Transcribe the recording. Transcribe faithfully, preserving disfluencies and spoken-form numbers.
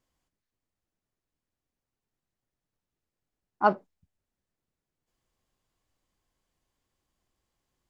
अब